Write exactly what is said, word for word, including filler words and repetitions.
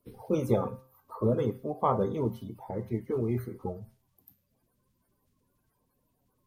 会将核内孵化的幼体排至正微水中。